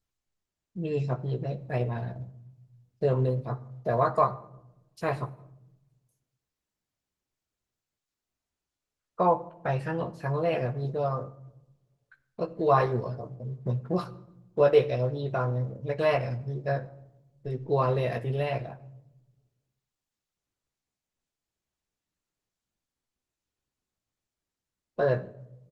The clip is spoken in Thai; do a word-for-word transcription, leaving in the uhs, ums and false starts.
มีครับพี่ได้ไปมาเทอมหนึ่งครับแต่ว่าก่อนใช่ครับก็ไปครั้งครั้งแรกอะพี่ก็ก็กลัวอยู่อะครับผมเหมือนกลัวกลัวเด็กอะครับพี่ตอนแรกๆอะพี่ก็คือกลัวเลยอาทิตย์แรกอะเปิด